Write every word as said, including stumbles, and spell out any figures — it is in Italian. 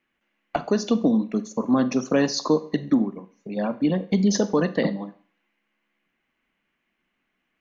A questo punto il formaggio fresco è duro, friabile e di sapore tenue.